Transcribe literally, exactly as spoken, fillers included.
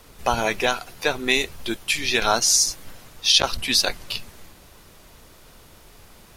par la gare fermée de Tugéras - Chartuzac.